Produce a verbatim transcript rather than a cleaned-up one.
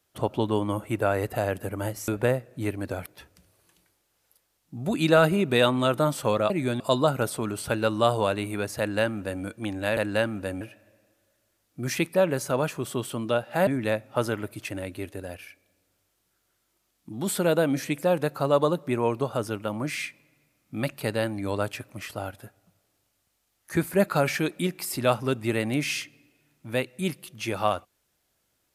topluluğunu hidayete erdirmez. Tevbe yirmi dört. Bu ilahi beyanlardan sonra Allah Resulü sallallahu aleyhi ve sellem ve müminler sellem ve mir, müşriklerle savaş hususunda her yönüyle hazırlık içine girdiler. Bu sırada müşrikler de kalabalık bir ordu hazırlamış, Mekke'den yola çıkmışlardı. Küfre karşı ilk silahlı direniş ve ilk cihad,